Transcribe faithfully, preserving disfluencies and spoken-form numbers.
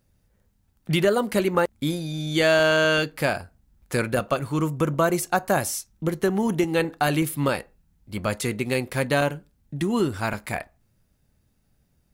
Di dalam kalimah iyyaka terdapat huruf berbaris atas bertemu dengan alif mad, dibaca dengan kadar dua harakat.